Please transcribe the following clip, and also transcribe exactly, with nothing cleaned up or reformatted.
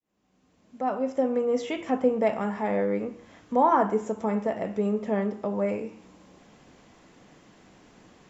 But with the ministry cutting back on hiring, more are disappointed at being turned away.